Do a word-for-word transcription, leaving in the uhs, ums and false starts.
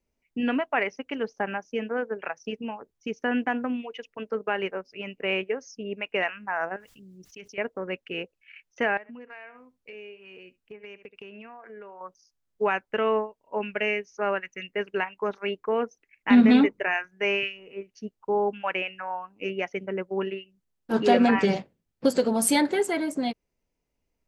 No me parece que lo están haciendo desde el racismo. Sí están dando muchos puntos válidos y entre ellos sí me quedaron nada y sí es cierto de que se va a ver muy raro eh, que de pequeño los cuatro hombres adolescentes blancos ricos anden Ujú, detrás de el chico moreno y haciéndole bullying y demás. totalmente. Justo como si antes eres negro.